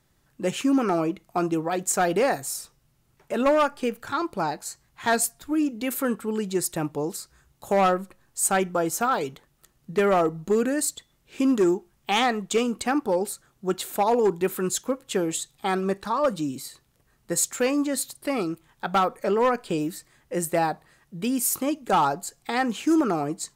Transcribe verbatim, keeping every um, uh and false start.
The humanoid on the right side is. Ellora Cave Complex has three different religious temples carved side by side. There are Buddhist, Hindu, and Jain temples which follow different scriptures and mythologies. The strangest thing about Ellora Caves is that these snake gods and humanoids